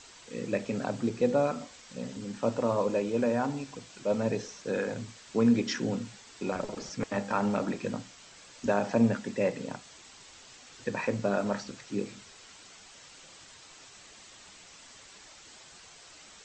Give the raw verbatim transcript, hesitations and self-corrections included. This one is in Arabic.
لكن قبل كده من فترة قليلة يعني كنت بمارس وينج تشون، لو سمعت عنه قبل كده. ده فن قتالي يعني، كنت بحب أمارسه كتير.